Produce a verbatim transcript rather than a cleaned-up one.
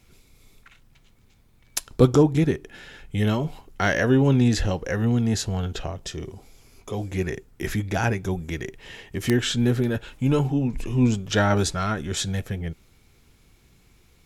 But go get it. You know, I, everyone needs help. Everyone needs someone to talk to. Go get it. If you got it, go get it. If you're significant, you know who whose job is not your significant.